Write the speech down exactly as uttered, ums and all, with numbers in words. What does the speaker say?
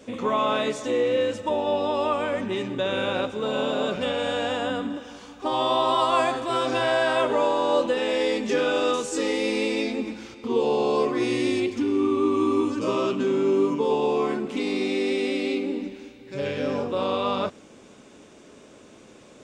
Christ is born in Bethlehem. Hark, the herald angels sing, glory to the newborn King. Hail the